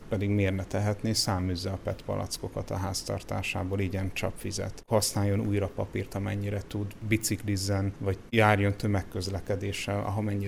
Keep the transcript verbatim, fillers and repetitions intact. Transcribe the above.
pedig miért ne tehetné, száműzze a pé é té palackokat a háztartásából, igyen csapvizet. Használjon újra papírt, amennyire tud, biciklizzen, vagy járjon tömegközlekedéssel, ahamennyire